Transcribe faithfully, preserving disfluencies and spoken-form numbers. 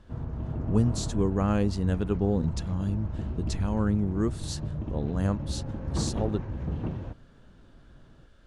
whence to arise inevitable in time, the towering roofs, the lamps, the solid